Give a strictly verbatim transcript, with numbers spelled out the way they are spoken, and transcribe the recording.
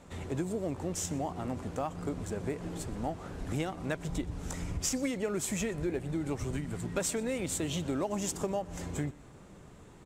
et de vous rendre compte six mois, un an plus tard que vous n'avez absolument rien appliqué. Si oui, eh bien le sujet de la vidéo d'aujourd'hui va vous passionner. Il s'agit de l'enregistrement d'une